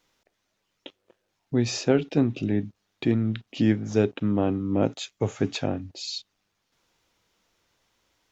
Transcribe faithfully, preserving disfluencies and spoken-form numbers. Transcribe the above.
We certainly didn't give that man much of a chance.